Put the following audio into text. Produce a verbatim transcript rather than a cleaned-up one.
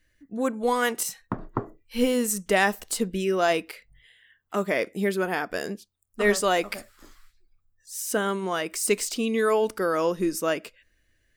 would want his death to be like, okay, here's what happened. There's uh-huh. like okay. some like sixteen year old girl who's like